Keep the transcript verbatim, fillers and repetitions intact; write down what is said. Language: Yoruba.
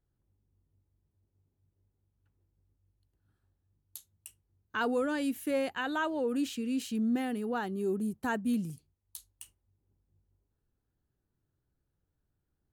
Àwòrán ife aláwọ̀ oríṣiríṣi mẹ́rin wà ní orí tábìlì.